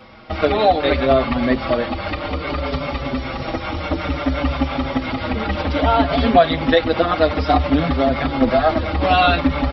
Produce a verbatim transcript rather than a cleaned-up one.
I thought you were taking it out, my mate's got it. I might even take the dart out this afternoon, so I can't go back. Right.